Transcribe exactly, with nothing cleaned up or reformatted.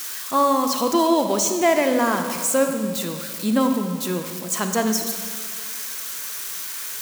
어, 저도 뭐 신데렐라, 백설공주, 인어공주, 뭐 잠자는 숲